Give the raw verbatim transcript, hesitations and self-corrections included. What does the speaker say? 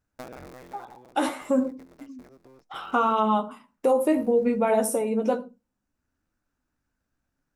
हाँ, तो फिर वो भी बड़ा सही मतलब।